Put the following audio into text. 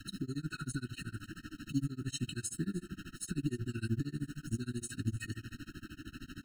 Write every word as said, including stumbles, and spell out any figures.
باید حذر کرد. دیوار شکسته، سگ درنده، زن سلیقه.